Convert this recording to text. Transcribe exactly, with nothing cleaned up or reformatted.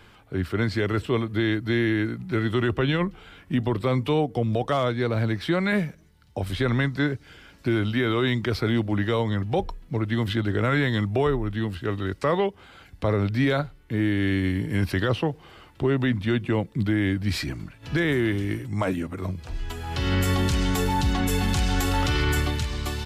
a diferencia del resto de, de, de territorio español, y por tanto convocadas ya las elecciones oficialmente desde el día de hoy en que ha salido publicado en el B O C, Boletín Oficial de Canarias, en el B O E, Boletín Oficial del Estado, para el día, eh, en este caso, pues veintiocho de diciembre, de mayo, perdón.